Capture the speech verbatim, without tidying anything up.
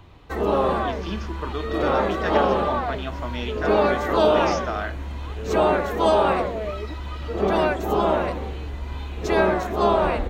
Il film fu prodotto dalla Vita Graphic Company of America con il Broadway Star. George Floyd! George Floyd! George Floyd!